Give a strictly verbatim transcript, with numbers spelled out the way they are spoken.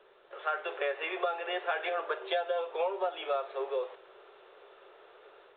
ਸਾਡੇ ਤੋਂ ਪੈਸੇ ਵੀ ਮੰਗਦੇ, ਸਾਡੇ ਹੁਣ ਬੱਚਿਆਂ ਦਾ ਕੌਣ ਵਾਲੀ ਵਾਰਸ ਹੋਊਗਾ?